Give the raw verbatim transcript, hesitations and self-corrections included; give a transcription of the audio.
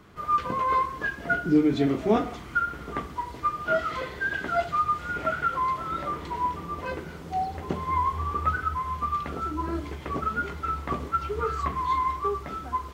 So, jetzt gehen wir vor.